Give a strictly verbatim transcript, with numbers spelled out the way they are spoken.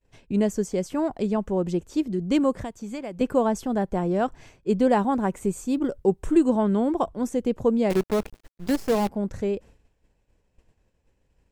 Une association ayant pour objectif de démocratiser la décoration d'intérieur et de la rendre accessible au plus grand nombre. On s'était promis à l'époque de se rencontrer